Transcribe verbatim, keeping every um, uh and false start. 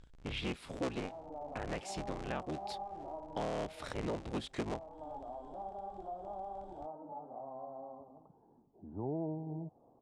j'ai frôlé un accident de la route en freinant brusquement.